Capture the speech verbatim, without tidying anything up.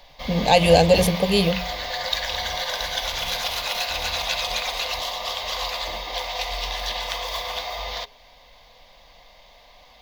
ayudándoles un poquillo.